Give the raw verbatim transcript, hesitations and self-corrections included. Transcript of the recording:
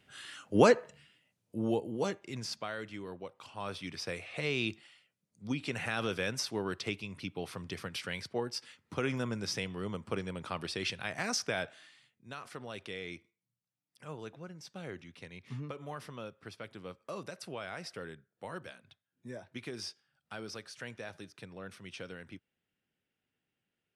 What, what, what inspired you or what caused you to say, hey, we can have events where we're taking people from different strength sports, putting them in the same room and putting them in conversation? I ask that not from like a, oh, like what inspired you, Kenny, mm-hmm. but more from a perspective of, oh, that's why I started Barbend. Yeah. Because I was like, strength athletes can learn from each other and people